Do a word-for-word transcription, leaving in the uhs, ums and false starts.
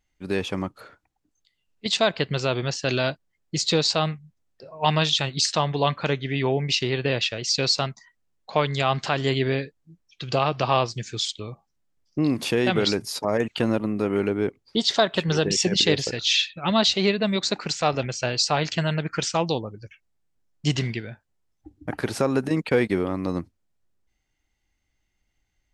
şehirde yaşamak. Hiç fark etmez abi. Mesela istiyorsan amacı yani İstanbul, Ankara gibi yoğun bir şehirde yaşa. İstiyorsan Konya, Antalya gibi daha daha az nüfuslu. Hmm, şey böyle Demirsin. sahil kenarında böyle bir Hiç fark etmez şehirde abi. İstediğin şehri yaşayabiliyorsak. seç. Ama şehirde mi yoksa kırsalda mesela. Sahil kenarında bir kırsal da olabilir. Didim gibi. Ha, kırsal dediğin köy gibi, anladım.